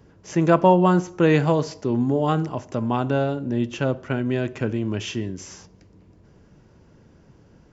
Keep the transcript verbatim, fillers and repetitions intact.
Singapore once played host to one of the Mother Nature premier killing machines